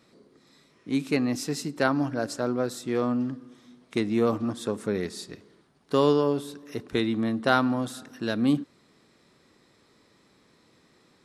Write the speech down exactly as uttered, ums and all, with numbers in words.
y que necesitamos la salvación que Dios nos ofrece. Todos experimentamos la misma